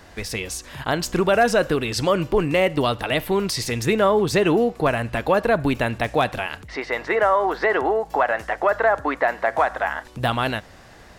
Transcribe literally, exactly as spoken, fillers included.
P Cs. Ens trobaràs a turismon punt net o al telèfon sis cents dinou zero u quaranta-quatre vuitanta-quatre. sis cents dinou zero u quaranta-quatre vuitanta-quatre. Demana.